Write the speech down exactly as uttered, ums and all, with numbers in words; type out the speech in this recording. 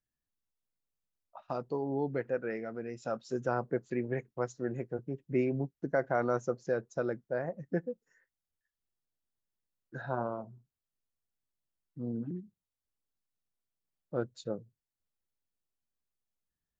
हाँ तो वो बेटर रहेगा मेरे हिसाब से, जहाँ पे फ्री ब्रेकफास्ट मिले, क्योंकि फ्री मुफ्त का खाना सबसे अच्छा लगता है। हाँ। हम्म। अच्छा।